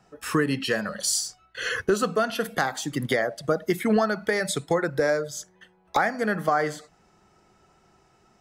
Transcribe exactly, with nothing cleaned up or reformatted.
pretty generous. There's a bunch of packs you can get, but if you want to pay and support the devs, I'm going to advise